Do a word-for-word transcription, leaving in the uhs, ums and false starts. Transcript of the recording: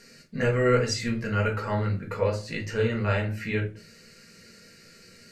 Never assumed another comment because the Italian lion feared